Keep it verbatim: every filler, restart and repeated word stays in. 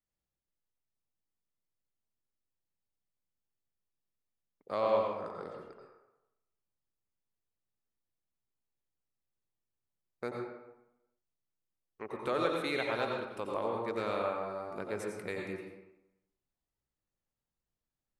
اه. فأنت- انا كنت اقول لك في رحلات بتطلعوها كده الاجازه الجايه دي.